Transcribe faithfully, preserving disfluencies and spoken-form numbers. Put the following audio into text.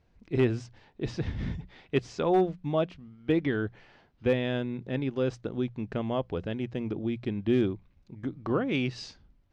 is is it's so much bigger than any list that we can come up with, anything that we can do. G- grace